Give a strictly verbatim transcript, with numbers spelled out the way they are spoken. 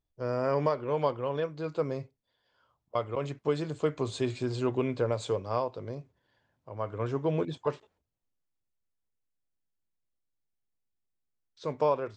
Ah, o Magrão, o Magrão, lembro dele também. O Magrão depois ele foi pro seis, que ele jogou no Internacional também. O Magrão jogou muito no esporte. São Paulo, era